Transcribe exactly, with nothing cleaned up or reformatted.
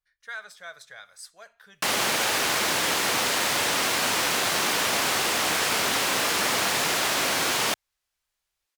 Travis, Travis, Travis, what could be...